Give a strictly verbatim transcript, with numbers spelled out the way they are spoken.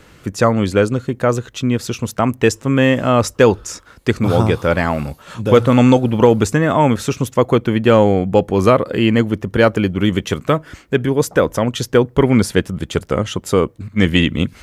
официално излезнаха и казаха, че ние всъщност там тестваме а, стелт технологията, а, реално. Да. Което е едно много добро обяснение. Ами всъщност това, което е видял Боб Лазар и неговите приятели дори вечерта, е било стелт. Само че стелт първо не светят вечерта, защото са невидими.